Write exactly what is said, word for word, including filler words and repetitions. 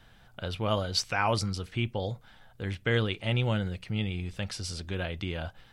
as well as thousands of people. There's barely anyone in the community who thinks this is a good idea.